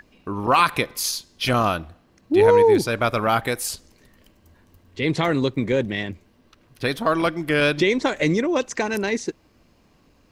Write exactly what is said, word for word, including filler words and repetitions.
Rockets, John. Do you Woo! have anything to say about the Rockets? James Harden looking good, man. James Harden looking good. James Harden, and you know what's kind of nice?